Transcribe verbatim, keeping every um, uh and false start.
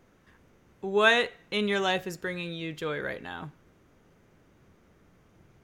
What in your life is bringing you joy right now?